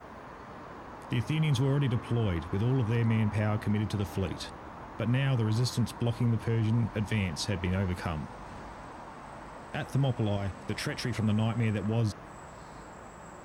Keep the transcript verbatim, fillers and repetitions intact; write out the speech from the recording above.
The Athenians were already deployed, with all of their manpower committed to the fleet, but now the resistance blocking the Persian advance had been overcome. At Thermopylae, the treachery from the nightmare that was